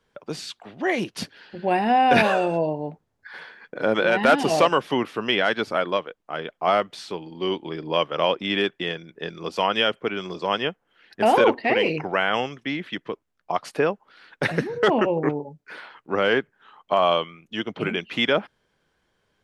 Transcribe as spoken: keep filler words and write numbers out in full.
This is great. Wow. And, and that's a Wow. summer food for me. I just I love it. I absolutely love it. I'll eat it in in lasagna. I've put it in lasagna. Instead Oh, of putting okay. ground beef, you put oxtail, Oh, right? Um, you can put it in interesting. pita.